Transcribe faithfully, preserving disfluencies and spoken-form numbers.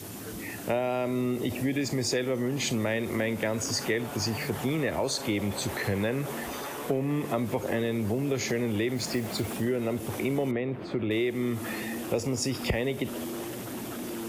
Ähm, ich würde es mir selber wünschen, mein, mein ganzes Geld, das ich verdiene, ausgeben zu können, um einfach einen wunderschönen Lebensstil zu führen, einfach im Moment zu leben, dass man sich keine Gedanken